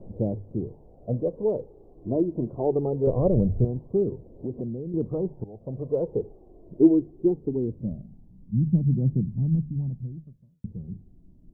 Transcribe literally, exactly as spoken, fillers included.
cashier. And guess what? Now you can call them on your auto insurance too, with the Name Your Price tool from Progressive. It works just the way it sounds. You tell Progressive how much you want to pay for car insurance,